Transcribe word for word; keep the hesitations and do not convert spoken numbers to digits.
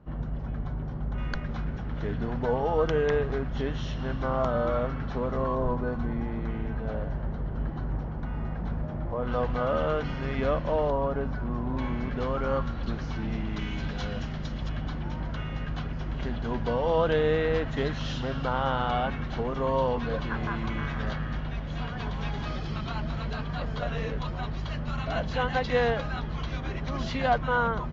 که دوباره چشم من تو رو ببینه. حالا من یه آرزو دارم تو سینه که دوباره چشم من تو رو ببینه. بچه نگه چی حتما